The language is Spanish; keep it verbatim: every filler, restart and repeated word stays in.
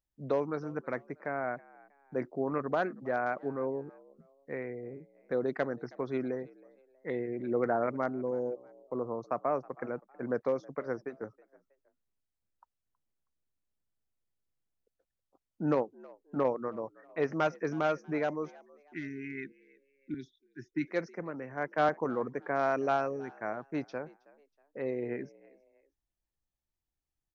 dos meses de práctica del cubo normal, ya uno eh, teóricamente es posible eh, lograr armarlo con los ojos tapados, porque la, el método es súper sencillo. No, no, no, no. Es más, es más, digamos, eh, los stickers que maneja cada color de cada lado de cada ficha, eh,